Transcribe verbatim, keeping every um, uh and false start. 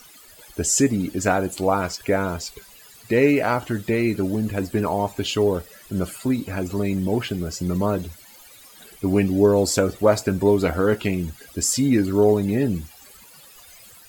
The city is at its last gasp. Day after day the wind has been off the shore, and the fleet has lain motionless in the mud. The wind whirls southwest and blows a hurricane. The sea is rolling in.